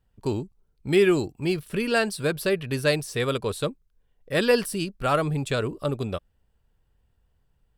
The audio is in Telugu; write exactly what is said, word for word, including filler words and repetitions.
కు మీరు మీ ఫ్రీలాన్స్ వెబ్సైట్ డిజైన్ సేవల కోసం ఎల్ఎల్సి ప్రారంభించారు అనుకుందాం.